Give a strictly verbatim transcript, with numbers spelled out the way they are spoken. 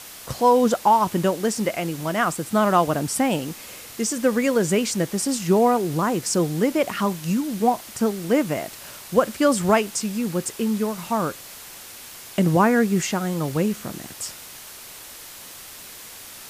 close off and don't listen to anyone else. That's not at all what I'm saying. This is the realization that this is your life. So live it how you want to live it. What feels right to you? What's in your heart? And why are you shying away from it?